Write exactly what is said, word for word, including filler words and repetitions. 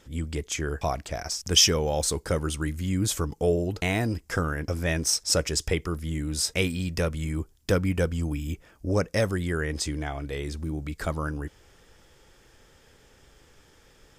you get your podcast. The show also covers reviews from old and current events such as pay-per-views, A E W, W W E, whatever you're into nowadays, we will be covering re-